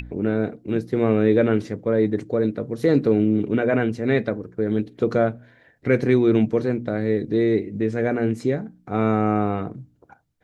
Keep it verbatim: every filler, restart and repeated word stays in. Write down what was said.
una, un estimado de ganancia por ahí del cuarenta por ciento, un- una ganancia neta, porque obviamente toca retribuir un porcentaje de, de esa ganancia a,